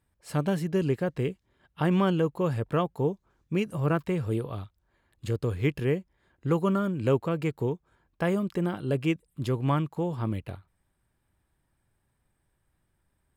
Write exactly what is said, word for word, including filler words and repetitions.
ᱥᱟᱫᱟᱥᱤᱫᱟᱹ ᱞᱮᱠᱟᱛᱮ ᱟᱭᱢᱟ ᱞᱟᱹᱣᱠᱟᱹ ᱦᱮᱯᱨᱟᱣ ᱠᱚ ᱢᱤᱫ ᱦᱚᱨᱟᱛᱮ ᱦᱳᱭᱳᱜᱼᱟ, ᱡᱚᱛᱚ ᱦᱤᱴ ᱨᱮ ᱞᱚᱜᱚᱱᱟᱱ ᱞᱟᱹᱣᱠᱟᱹ ᱜᱮᱠᱚ ᱛᱟᱭᱚᱢ ᱛᱮᱱᱟᱜ ᱞᱟᱹᱜᱤᱫ ᱡᱳᱜᱢᱟᱱ ᱠᱚ ᱦᱟᱢᱮᱴᱟ ᱾